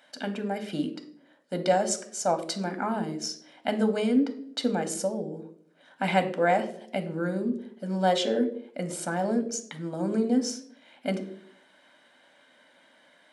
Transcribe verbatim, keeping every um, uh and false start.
under my feet, the dusk soft to my eyes, and the wind to my soul. I had breath and room and leisure and silence and loneliness and